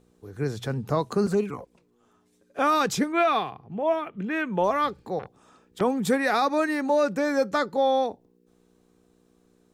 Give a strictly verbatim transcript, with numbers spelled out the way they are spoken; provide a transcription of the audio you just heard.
왜 그래서 전 더 큰 소리로 야 친구야 뭐 니 뭐라고 정철이 아버님 뭐 됐다고